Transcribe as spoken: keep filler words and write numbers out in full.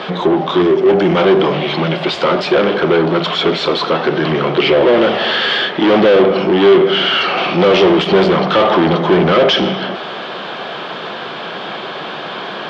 njihovog obima redovnih manifestacija, nekada je u Gradsko-Svetosavska akademija održavana i onda je, nažalost, ne znam kako i na koji način,